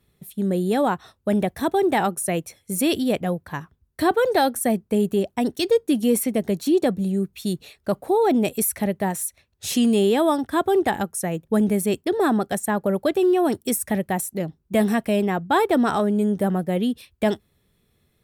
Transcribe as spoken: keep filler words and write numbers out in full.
mai yawa wanda carbon dioxide zai iya ɗauka. Carbon dioxide daidai an ƙididdige su daga G W P ga kowanne iskar gas shine yawan carbon dioxide wanda zai ɗumama ƙasa gwargwadon yawan iskar gas ɗin. Don haka yana ba da ma'aunin gama gari don